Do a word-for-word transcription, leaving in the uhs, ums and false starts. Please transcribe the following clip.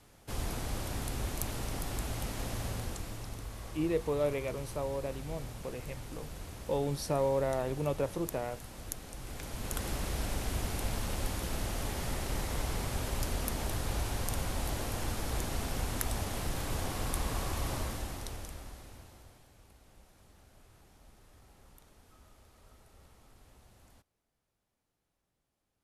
Y le puedo agregar un sabor a limón, por ejemplo, o un sabor a alguna otra fruta.